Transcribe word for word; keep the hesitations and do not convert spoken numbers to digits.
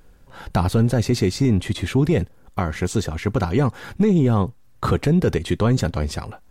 打算再写写信去去书店，二十四小时不打烊，那样可真的得去端详端详了。